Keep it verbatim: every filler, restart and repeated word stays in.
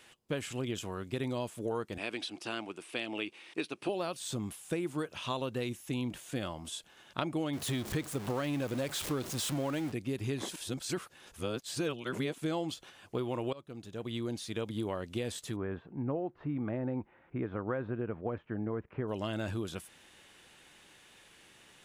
especially as we're getting off work and having some time with the family, is to pull out some favorite holiday-themed films. I'm going to pick the brain of an expert this morning to get his the Sylvia films. We want to welcome to W N C W our guest, who is Noel T. Manning. He is a resident of Western North Carolina who is a